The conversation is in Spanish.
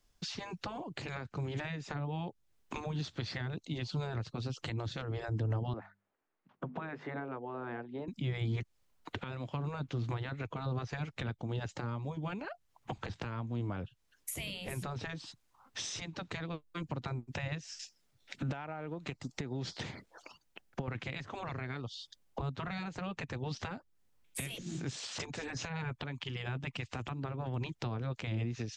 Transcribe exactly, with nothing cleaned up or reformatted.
Siento que la comida es algo muy especial y es una de las cosas que no se olvidan de una boda. No puedes ir a la boda de alguien y de ir, a lo mejor uno de tus mayores recuerdos va a ser que la comida estaba muy buena o que estaba muy mal. Sí, Entonces, siento que algo importante es dar algo que a ti te guste, porque es como los regalos. Cuando tú regalas algo que te gusta, es, sí. es- sientes esa tranquilidad de que estás dando algo bonito, algo que dices,